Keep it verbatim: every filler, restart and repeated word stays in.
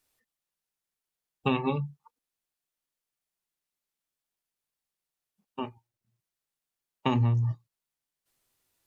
Hı hı. Hı hı. Hı.